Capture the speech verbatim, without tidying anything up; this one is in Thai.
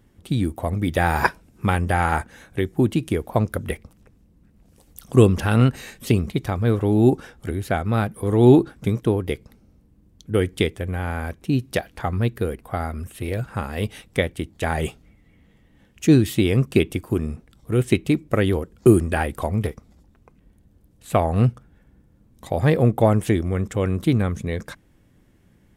ที่อยู่ของบิดามารดาหรือผู้ที่เกี่ยวข้องกับเด็กรวมทั้งสิ่งที่ทำให้รู้หรือสามารถรู้ถึงตัวเด็กโดยเจตนาที่จะทำให้เกิดความเสียหายแก่จิตใจชื่อเสียงเกียรติคุณหรือสิทธิประโยชน์อื่นใดของเด็ก สอง. ขอให้องค์กรสื่อมวลชนที่นำเสนอ